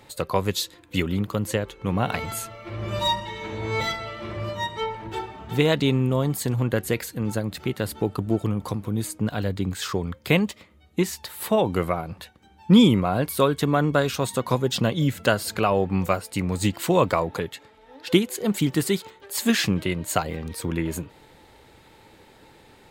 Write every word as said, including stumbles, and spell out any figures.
Stokowitsch, Violinkonzert Nummer eins. Wer den neunzehnhundertsechs in Sankt Petersburg geborenen Komponisten allerdings schon kennt, ist vorgewarnt. Niemals sollte man bei Schostakowitsch naiv das glauben, was die Musik vorgaukelt. Stets empfiehlt es sich, zwischen den Zeilen zu lesen.